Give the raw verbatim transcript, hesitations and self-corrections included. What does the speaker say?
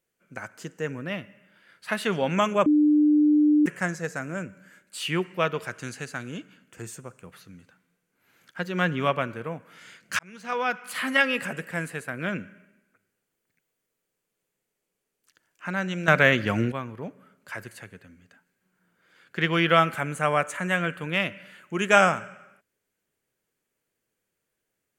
낳기 때문에 사실 원망과 가득한 세상은 지옥과도 같은 세상이 될 수밖에 없습니다. 하지만 이와 반대로 감사와 찬양이 가득한 세상은 하나님 나라의 영광으로 가득 차게 됩니다. 그리고 이러한 감사와 찬양을 통해 우리가